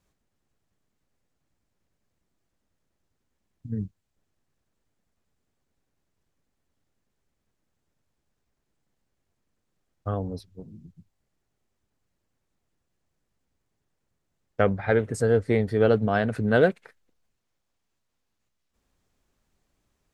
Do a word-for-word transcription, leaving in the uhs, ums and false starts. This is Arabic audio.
مم. اه مظبوط. طب حابب تسافر فين؟ في بلد معينة في دماغك؟